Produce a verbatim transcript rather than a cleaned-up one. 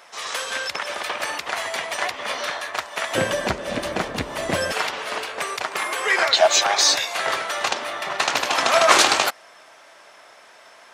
Capturing C.